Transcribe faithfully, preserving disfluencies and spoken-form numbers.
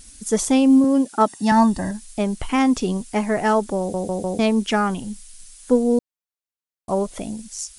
The same moon up yonder, and panting at her elbow, named Johnny, fool all things.